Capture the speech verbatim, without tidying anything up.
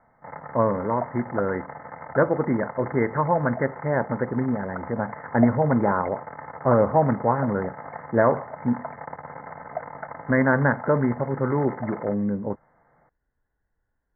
เออรอบทิศเลยแล้วปกติอ่ะโอเคถ้าห้องมันแคบๆมันก็จะไม่มีอะไรใช่ไหมอันนี้ห้องมันยาวอ่ะเออห้องมันกว้างเลยอ่ะแล้วในนั้นน่ะก็มีพระพุทธรูปอยู่องค์หนึ่ง